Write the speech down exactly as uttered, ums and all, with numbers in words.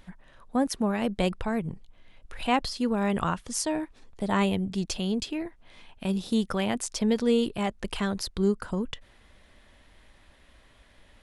Once more I beg pardon. Perhaps you are an officer, that I am detained here?" And he glanced timidly at the Count's blue coat.